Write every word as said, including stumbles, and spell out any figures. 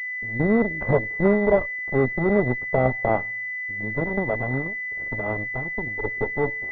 दीर्घधूम्रकेशानुयुक्ता सा विवरणवदना श्रान्ता च दृश्यते।